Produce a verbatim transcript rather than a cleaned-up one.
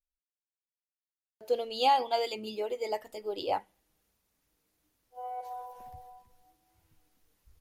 L'autonomia è una delle migliori della categoria.